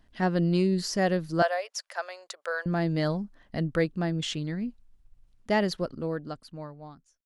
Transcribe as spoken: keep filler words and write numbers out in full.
Have a new set of Luddites coming to burn my mill and break my machinery? That is what Lord Luxmore wants.